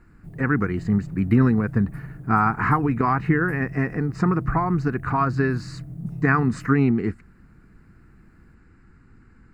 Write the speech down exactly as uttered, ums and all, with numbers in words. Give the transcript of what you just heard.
everybody seems to be dealing with, and uh, how we got here, and, and some of the problems that it causes downstream if